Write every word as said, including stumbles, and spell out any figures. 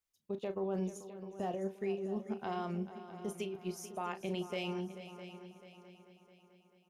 whichever one's better for you, um, to see if you spot anything